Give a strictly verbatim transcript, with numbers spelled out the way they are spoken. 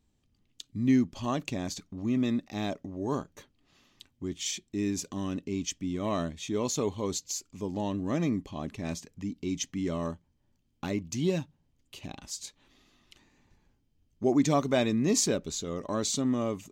new podcast, Women at Work, which is on H B R. She also hosts the long-running podcast, the H B R Idea Cast. What we talk about in this episode are some of